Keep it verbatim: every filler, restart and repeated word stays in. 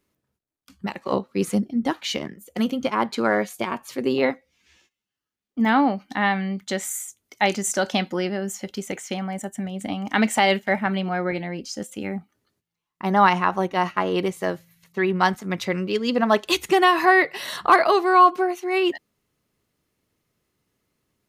medical recent inductions. Anything to add to our stats for the year? No, um, just I just still can't believe it was fifty-six families. That's amazing. I'm excited for how many more we're going to reach this year. I know I have like a hiatus of three months of maternity leave, and I'm like, it's going to hurt our overall birth rate.